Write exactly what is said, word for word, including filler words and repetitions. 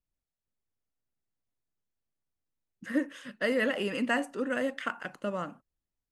ايوه، لا يعني انت عايز تقول رأيك حقك طبعا.